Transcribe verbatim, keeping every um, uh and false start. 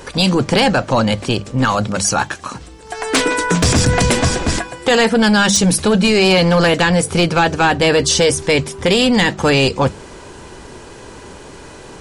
Knjigu treba poneti na odmor svakako. Telefon na našem studiju je nula jedan tri dva dva devet šest pet tri na koji